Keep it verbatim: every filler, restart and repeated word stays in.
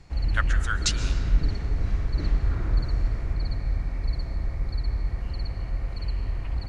Chapter thirteen.